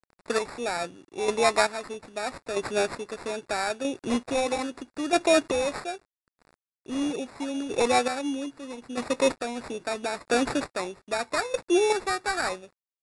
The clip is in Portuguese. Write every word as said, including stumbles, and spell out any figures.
para esse lado. Ele agarra a gente bastante, nós ficamos sentados e querendo que tudo aconteça. E o filme, ele agarra muito a gente nessa questão, assim, faz bastante suspense. Dá até uma certa raiva.